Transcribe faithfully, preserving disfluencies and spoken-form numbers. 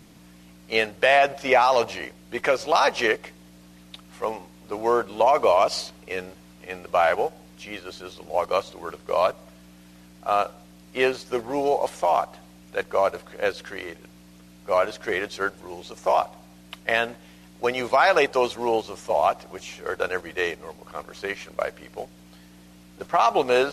in bad theology. Because logic, from the word logos in, in the Bible, Jesus is the logos, the Word of God, uh, is the rule of thought that God has created. God has created certain rules of thought. And when you violate those rules of thought, which are done every day in normal conversation by people, the problem is